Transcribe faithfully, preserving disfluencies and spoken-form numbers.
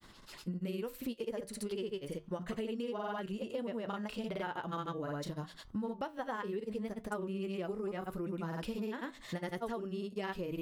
Nairobi ĩtatũtũrĩte mwaka-inĩ wa ngiri ĩmwe magana kenda ma mũgwanja. Mombasa yũĩkaine ta taũni ĩrĩa ngũrũ ya bũrũri wa Kenya na taũni ya kerĩ